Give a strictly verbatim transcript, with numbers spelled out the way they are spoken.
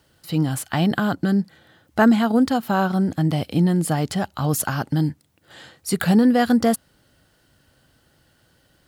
Fingers einatmen, beim Herunterfahren an der Innenseite ausatmen. Sie können währenddessen